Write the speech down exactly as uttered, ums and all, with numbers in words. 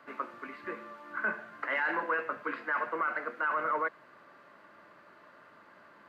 Hindi pagpulis ko eh. Hayaan mo kuya, pagpulis na ako, tumatanggap na ako ng award.